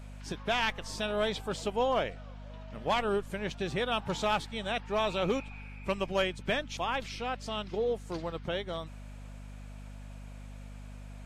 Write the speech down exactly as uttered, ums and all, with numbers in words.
Sit back at center ice for Savoy. And Waterroot finished his hit on Prasovsky, and that draws a hoot from the Blades bench. Five shots on goal for Winnipeg on